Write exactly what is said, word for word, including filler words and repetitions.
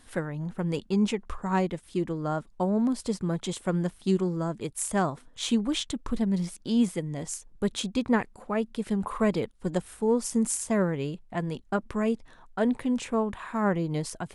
suffering from the injured pride of feudal love almost as much as from the feudal love itself. She wished to put him at his ease in this, but she did not quite give him credit for the full sincerity and the upright, uncontrolled heartiness of